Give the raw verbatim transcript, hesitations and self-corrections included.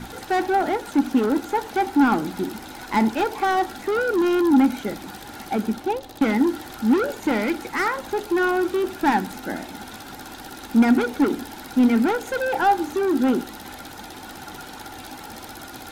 Federal Institutes of Technology, and it has three main missions: education, research, and technology transfer. Number three, University of Zurich.